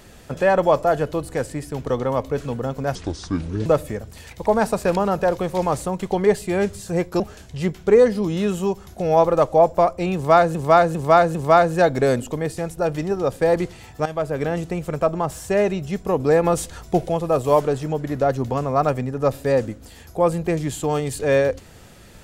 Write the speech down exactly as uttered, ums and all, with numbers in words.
Antero, boa tarde a todos que assistem um programa Preto no Branco nesta segunda-feira. Eu começo a semana, Antero, com a informação que comerciantes reclamam de prejuízo com obra da Copa em Várzea, Várzea, Várzea, Várzea Grande. Os comerciantes da Avenida da F E B, lá em Várzea Grande, têm enfrentado uma série de problemas por conta das obras de mobilidade urbana lá na Avenida da F E B. Com as interdições... É...